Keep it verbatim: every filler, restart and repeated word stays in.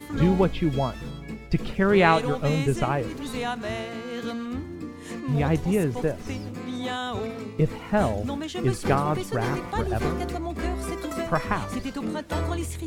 do what you want, to carry out your own desires. And the idea is this: if hell is God's wrath forever, perhaps